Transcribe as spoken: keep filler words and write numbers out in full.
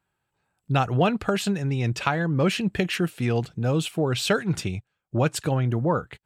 Not one person in the entire motion picture field knows for a certainty what's going to work,